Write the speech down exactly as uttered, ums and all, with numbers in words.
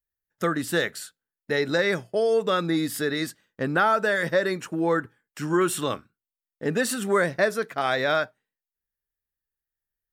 thirty-six. They lay hold on these cities, and now they're heading toward Jerusalem. And this is where Hezekiah